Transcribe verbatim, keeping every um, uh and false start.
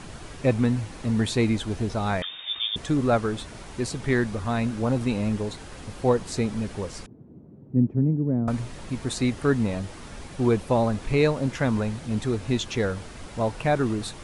Edmund and Mercedes with his eye. The two lovers disappeared behind one of the angles of Fort Saint Nicholas. Then turning around, he perceived Ferdinand, who had fallen pale and trembling into his chair, while Caderousse